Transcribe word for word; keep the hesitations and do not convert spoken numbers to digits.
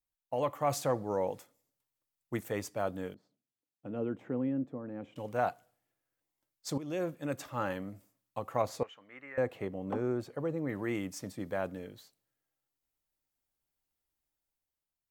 All across our world, we face bad news. Another trillion to our national debt. So we live in a time across social media, cable news, everything we read seems to be bad news.